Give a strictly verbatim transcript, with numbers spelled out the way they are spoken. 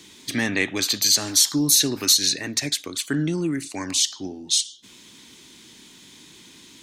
His mandate was to design school syllabuses and textbooks for newly reformed schools.